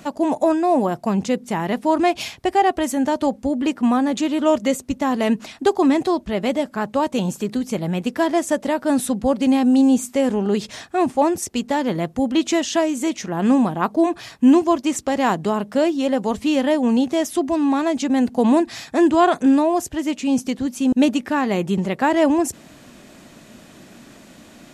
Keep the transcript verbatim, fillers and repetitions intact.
Acum o nouă concepție a reformei pe care a prezentat-o public managerilor de spitale. Documentul prevede ca toate instituțiile medicale să treacă în subordinea ministerului. În fond, spitalele publice, șaizeci la număr acum, nu vor dispărea, doar că ele vor fi reunite sub un management comun în doar nouăsprezece instituții medicale, dintre care unsprezece